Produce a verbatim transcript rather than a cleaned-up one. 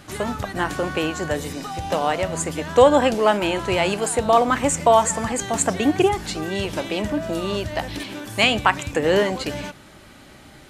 na fanpage da Divina Vitória, você vê todo o regulamento e aí você bola uma resposta, uma resposta bem criativa, bem bonita, né, impactante.